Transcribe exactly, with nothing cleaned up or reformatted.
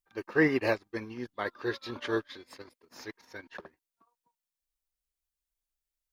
The creed has been used by Christian churches since the sixth century.